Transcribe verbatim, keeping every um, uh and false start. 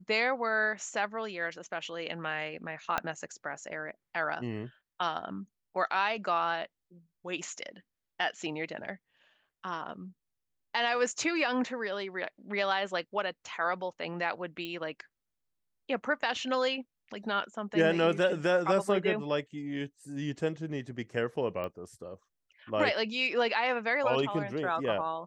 there were several years, especially in my my Hot Mess Express era, era mm. um, where I got wasted at senior dinner. Um, and I was too young to really re realize like what a terrible thing that would be, like, you know, professionally, like not something. Yeah, that no, that, that that's not good. Like you, you tend to need to be careful about this stuff. Like, right, like you, like I have a very low tolerance for alcohol.